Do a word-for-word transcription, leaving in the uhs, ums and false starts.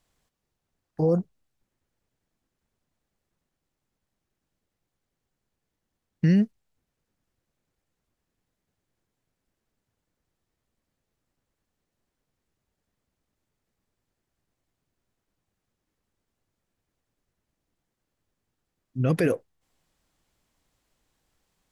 Por... ¿Mm? No, pero